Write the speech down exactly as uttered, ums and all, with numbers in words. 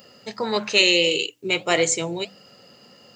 Es como que me pareció muy